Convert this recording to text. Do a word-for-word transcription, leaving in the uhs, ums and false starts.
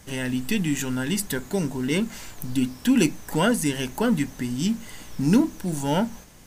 réalité du journaliste congolais de tous les coins et recoins du pays, nous pouvons